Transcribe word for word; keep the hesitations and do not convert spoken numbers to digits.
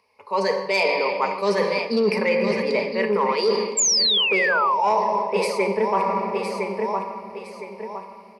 qualcosa di bello, qualcosa di incredibile per noi, però è sempre qua, è sempre qua, è sempre qua.